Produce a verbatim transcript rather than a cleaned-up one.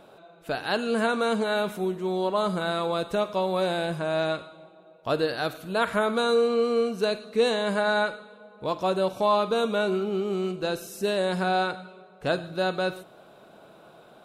فألهمها فجورها وتقواها قد أفلح من زكاها وقد خاب من دساها كذبت